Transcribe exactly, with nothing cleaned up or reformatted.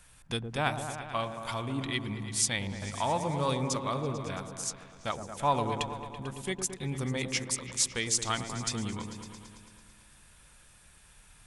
The death of Khalid ibn Hussein and all the millions of other deaths that would follow it were fixed in the matrix of the space-time continuum.